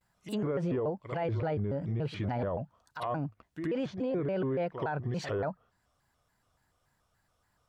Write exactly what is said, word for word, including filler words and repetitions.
इंराजियाव रायज्लायनो नेवसिनायाव आं पेरिसनि रेलवे क्लार्कनि सायाव